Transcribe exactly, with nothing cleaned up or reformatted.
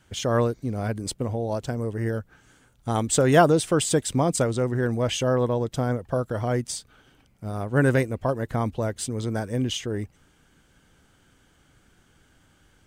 Charlotte. You know, I didn't spend a whole lot of time over here. Um, so, yeah, those first six months I was over here in West Charlotte all the time at Parker Heights, uh, renovating an apartment complex and was in that industry.